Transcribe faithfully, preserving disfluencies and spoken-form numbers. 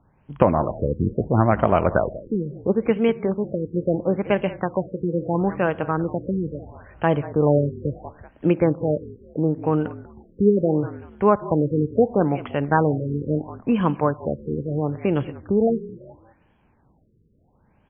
ton alla se on vähän aika lailla käytetään. Ja sitten jos miettii sitä, että miten, ei se pelkästään koske tietenkään museoita, vaan mitä taidetiloja, miten se niin kun, tiedon tuottamisen ja kokemuksen välinen on ihan poikkeuksellisen huono. Siinä on se tila,